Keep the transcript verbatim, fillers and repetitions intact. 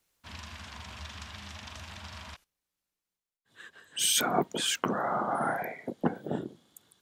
Subscribe.